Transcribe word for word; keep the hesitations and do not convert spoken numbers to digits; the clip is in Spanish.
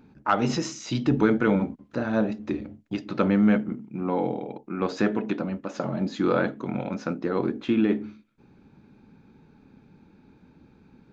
A veces sí te pueden preguntar, este, y esto también me, lo, lo sé porque también pasaba en ciudades como en Santiago de Chile,